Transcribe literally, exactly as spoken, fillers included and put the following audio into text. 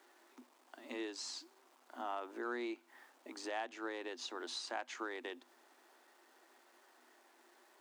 is uh, very exaggerated, sort of saturated